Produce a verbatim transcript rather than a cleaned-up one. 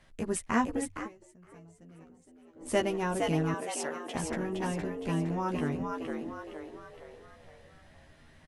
It was after Chris and some of the news, setting out again on their search after a night of being wandering.